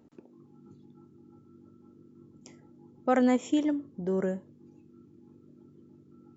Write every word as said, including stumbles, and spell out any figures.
порнофильм дуры